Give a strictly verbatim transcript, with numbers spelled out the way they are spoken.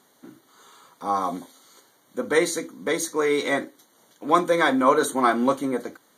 Um, the basic, basically, and one thing I noticed when I'm looking at the